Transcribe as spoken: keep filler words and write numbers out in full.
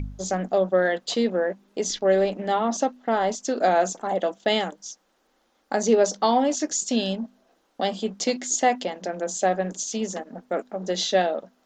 As an overachiever, it's really no surprise to us Idol fans, as he was only sixteen when he took second on the seventh season of the show.